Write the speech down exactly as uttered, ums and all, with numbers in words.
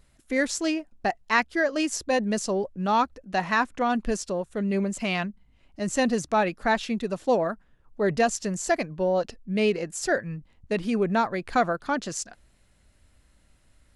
Fiercely but accurately sped missile knocked the half-drawn pistol from Newman's hand and sent his body crashing to the floor, where Dustin's second bullet made it certain that he would not recover consciousness.